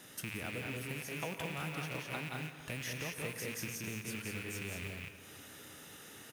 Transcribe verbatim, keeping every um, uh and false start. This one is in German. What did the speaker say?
Ja, aber du fängst automatisch auch an, dein Stoffwechselsystem zu reduzieren.